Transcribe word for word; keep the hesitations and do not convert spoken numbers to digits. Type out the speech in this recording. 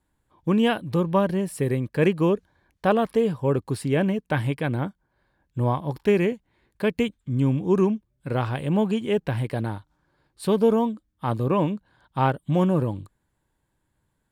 ᱩᱱᱤᱭᱟᱜ ᱫᱚᱨᱵᱟᱨ ᱨᱮ ᱥᱮᱨᱮᱧ ᱠᱟᱹᱨᱤᱜᱚᱨ ᱛᱟᱞᱟᱛᱮ ᱦᱚᱲ ᱠᱩᱥᱤᱭᱟᱱᱮ ᱛᱟᱦᱮᱸ ᱠᱟᱱᱟ ᱾ ᱱᱚᱣᱟ ᱚᱠᱛᱮᱨᱮ ᱠᱟᱹᱴᱤᱡ ᱧᱩᱢ ᱩᱨᱩᱢ ᱨᱟᱦᱟ ᱮᱢᱚᱜᱤᱡ ᱮ ᱛᱟᱦᱮᱸ ᱠᱟᱱᱟ ᱥᱚᱫᱚᱨᱚᱝ, ᱟᱫᱚᱨᱚᱝ ᱟᱨ ᱢᱚᱱᱚᱨᱚᱝ ᱾